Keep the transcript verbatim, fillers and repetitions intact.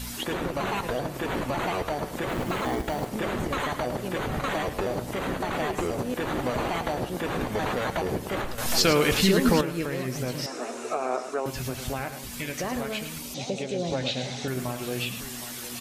So if you record a phrase that's uh, relatively flat in its inflection, you can give inflection through the modulation.